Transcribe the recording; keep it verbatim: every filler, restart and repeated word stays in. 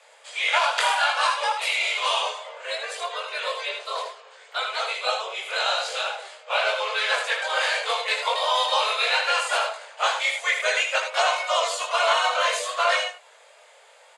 Que ahora va contigo, regreso porque lo siento, han avivado mi frase, para volver a este puerto que es como volver a casa. Aquí fui feliz cantando su palabra y su talento.